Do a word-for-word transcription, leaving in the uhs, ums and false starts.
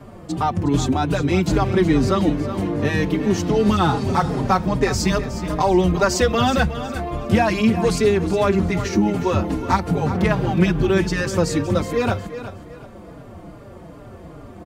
aproximadamente, da previsão é, que costuma estar acontecendo ao longo da semana. E aí você pode ter chuva a qualquer momento durante esta segunda-feira.